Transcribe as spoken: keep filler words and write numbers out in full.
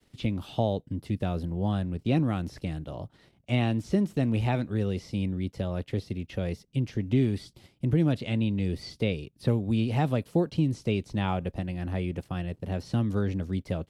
halt in two thousand one with the Enron scandal. And since then, we haven't really seen retail electricity choice introduced in pretty much any new state. So we have like fourteen states now, depending on how you define it, that have some version of retail